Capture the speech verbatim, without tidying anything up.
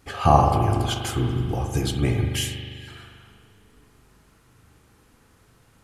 hardly understood what this meant.